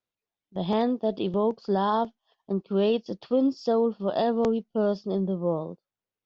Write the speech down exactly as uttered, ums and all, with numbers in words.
The hand that evokes love and creates a twin soul for every person in the world.